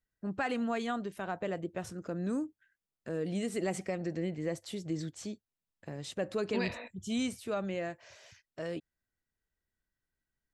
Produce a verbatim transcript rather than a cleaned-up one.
n'ont pas les moyens de faire appel à des personnes comme nous, euh, l'idée, c'est, là, c'est quand même de donner des astuces, des outils. Euh, je ne sais pas toi quel ouais. outil tu utilises, tu vois, mais... Euh, euh,